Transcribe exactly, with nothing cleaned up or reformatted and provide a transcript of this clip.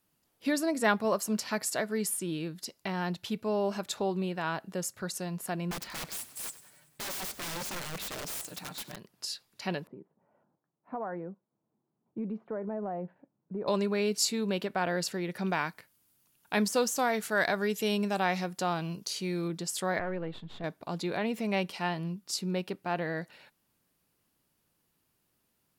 Here's an example of some text I've received, and people have told me that this person sending the texts has anxious attachment tendencies. How are you? You destroyed my life. The only way to make it better is for you to come back. I'm so sorry for everything that I have done to destroy our relationship. I'll do anything I can to make it better.